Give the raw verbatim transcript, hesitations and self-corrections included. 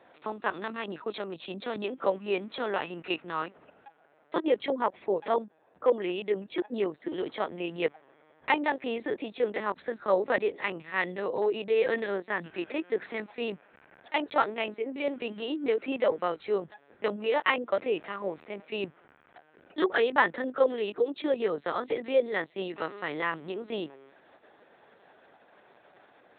Phong tặng năm hai nghìn không trăm mười chín cho những cống hiến cho loại hình kịch nói. Tốt nghiệp trung học phổ thông, Công Lý đứng trước nhiều sự lựa chọn nghề nghiệp. Anh đăng ký dự thi trường Đại học Sân khấu và Điện ảnh Hà Nội i đê en giản vì thích được xem phim. Anh chọn ngành diễn viên vì nghĩ nếu thi đậu vào trường, đồng nghĩa anh có thể tha hồ xem phim. Lúc ấy bản thân Công Lý cũng chưa hiểu rõ diễn viên là gì và phải làm những gì.